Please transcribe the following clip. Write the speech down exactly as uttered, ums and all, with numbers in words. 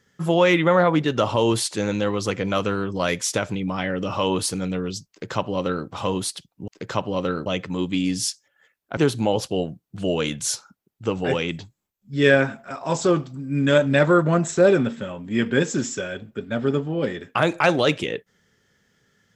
Void. You remember how we did the host, and then there was like another like Stephenie Meyer, the host, and then there was a couple other host, a couple other like movies. There's multiple Voids. The Void. I, yeah. Also, n- never once said in the film. The Abyss is said, but never the Void. I, I like it.